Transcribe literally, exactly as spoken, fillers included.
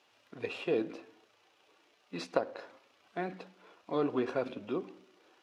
the head is stuck, and all we have to do